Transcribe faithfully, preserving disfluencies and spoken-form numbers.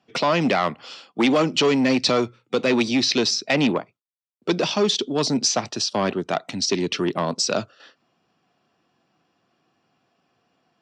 climb down. We won't join NATO, but they were useless anyway. But the host wasn't satisfied with that conciliatory answer.